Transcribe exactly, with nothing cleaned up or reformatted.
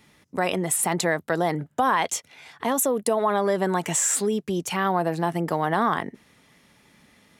right in the center of Berlin. But I also don't want to live in like a sleepy town where there's nothing going on.